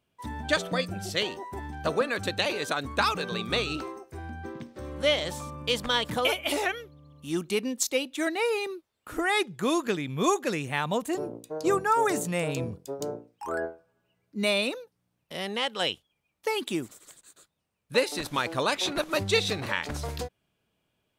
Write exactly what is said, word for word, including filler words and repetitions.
Just wait and see. The winner today is undoubtedly me. This is my coat. You didn't state your name. Great googly moogly, Hamilton. You know his name. Name? Uh, Nedley. Thank you. This is my collection of magician hats.